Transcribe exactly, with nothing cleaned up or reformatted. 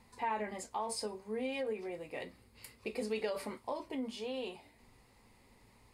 pattern is also really, really good because we go from open G